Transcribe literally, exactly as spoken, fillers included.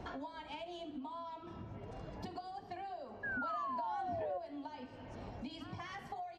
want any mom to go through what I've gone through in life. These past four